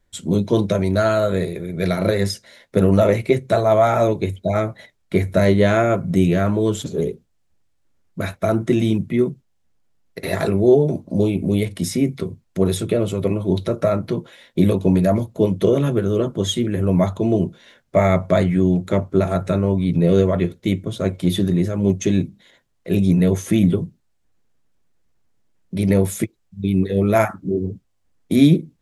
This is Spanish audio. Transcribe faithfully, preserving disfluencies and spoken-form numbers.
muy contaminada de, de- de la res, pero una vez que está lavado, que está, que está ya, digamos, eh, bastante limpio, es algo muy, muy exquisito. Por eso que a nosotros nos gusta tanto y lo combinamos con todas las verduras posibles, lo más común, papa, yuca, plátano, guineo de varios tipos. Aquí se utiliza mucho el, el guineo filo, guineo filo, guineo largo. Y